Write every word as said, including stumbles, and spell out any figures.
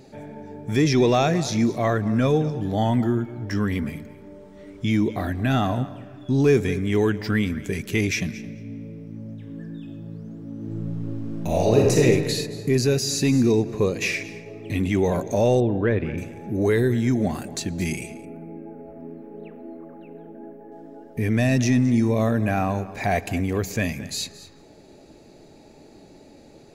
Visualize you are no longer dreaming. You are now living your dream vacation. All it takes is a single push, and you are already where you want to be. Imagine you are now packing your things.